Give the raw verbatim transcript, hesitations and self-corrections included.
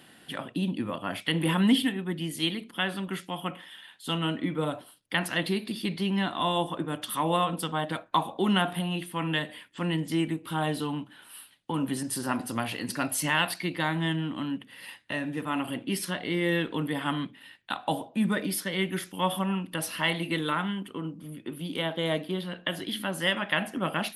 Ich auch ihn überrascht. Denn wir haben nicht nur über die Seligpreisung gesprochen, sondern über ganz alltägliche Dinge auch, über Trauer und so weiter, auch unabhängig von der, von den Seligpreisungen. Und wir sind zusammen zum Beispiel ins Konzert gegangen und äh, wir waren auch in Israel und wir haben auch über Israel gesprochen, das heilige Land und wie, wie er reagiert hat. Also ich war selber ganz überrascht,